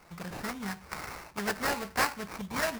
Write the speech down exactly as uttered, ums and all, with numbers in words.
украшения. И вот я вот так вот себе